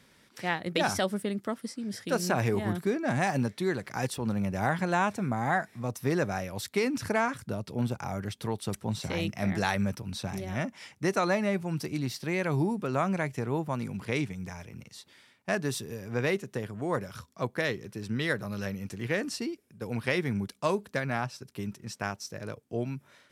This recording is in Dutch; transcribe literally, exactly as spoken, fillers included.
Ja, een beetje ja. self-fulfilling prophecy misschien. Dat zou heel ja. goed kunnen. Hè? En natuurlijk uitzonderingen daar gelaten. Maar wat willen wij als kind graag? Dat onze ouders trots op ons zijn Zeker. en blij met ons zijn. Ja. Hè? Dit alleen even om te illustreren hoe belangrijk de rol van die omgeving daarin is. He, dus uh, we weten tegenwoordig, oké, okay, het is meer dan alleen intelligentie. De omgeving moet ook daarnaast het kind in staat stellen om